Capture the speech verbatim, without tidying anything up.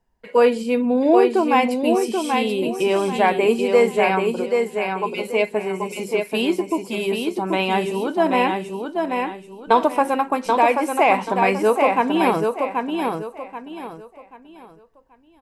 Depois de muito médico insistir, eu já desde dezembro, dezembro comecei a fazer exercício físico, que isso também ajuda, né? Ajuda, né? Não tô fazendo a quantidade certa, mas eu tô caminhando, eu tô caminhando, eu tô caminhando, eu tô caminhando.